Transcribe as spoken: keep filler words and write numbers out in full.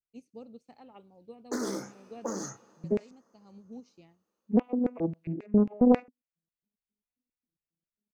البوليس برضه سأل على الموضوع ده وعرف الموضوع ده، فإزاي ما اتهموهوش يعني؟